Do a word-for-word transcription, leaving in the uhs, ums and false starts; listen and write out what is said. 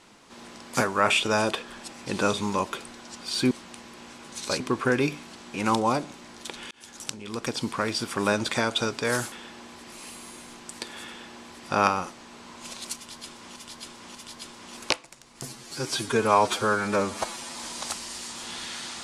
I rushed that. It doesn't look super, super pretty. You know what? When you look at some prices for lens caps out there, uh, that's a good alternative